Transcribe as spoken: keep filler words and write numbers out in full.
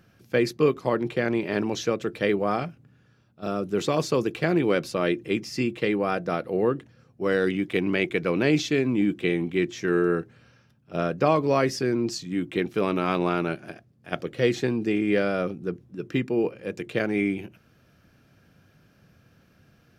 Facebook, Hardin County Animal Shelter K Y. Uh, there's also the county website, h c k y dot org, where you can make a donation, you can get your uh, dog license, you can fill in an online uh, application. The, uh, the the people at the county